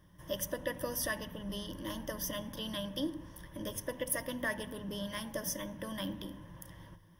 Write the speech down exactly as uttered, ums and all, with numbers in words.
The expected first target will be nine thousand three hundred ninety and the expected second target will be nine thousand two hundred ninety.